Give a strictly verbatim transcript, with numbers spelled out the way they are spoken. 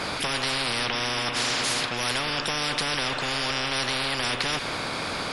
قديرا ولو قاتلكم الذين كفروا